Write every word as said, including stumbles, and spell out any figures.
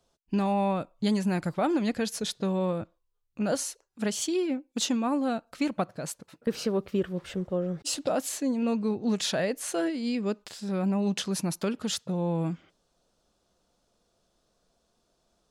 Но я не знаю, как вам, но мне кажется, что у нас в России очень мало квир-подкастов. И всего квир, в общем, тоже. Ситуация немного улучшается, и вот она улучшилась настолько, что